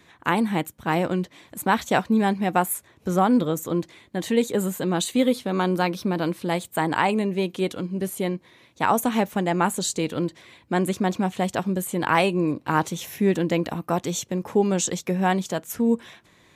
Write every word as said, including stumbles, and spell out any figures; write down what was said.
Einheitsbrei und es macht ja auch niemand mehr was Besonderes. Und natürlich ist es immer schwierig, wenn man, sage ich mal, dann vielleicht seinen eigenen Weg geht und ein bisschen ja außerhalb von der Masse steht und man sich manchmal vielleicht auch ein bisschen eigenartig fühlt und denkt, oh Gott, ich bin komisch, ich gehöre nicht dazu.